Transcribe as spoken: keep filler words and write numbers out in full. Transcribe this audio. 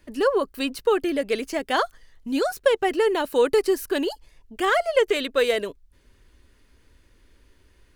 లో ఓ క్విజ్ పోటీలో గెలిచాక న్యూస్ పేపర్లో నా ఫోటో చూసుకుని గాలిలో తేలిపోయాను.